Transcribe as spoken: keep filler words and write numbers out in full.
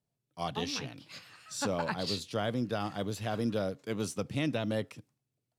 audition. Oh so I was driving down, I was having to, it was the pandemic.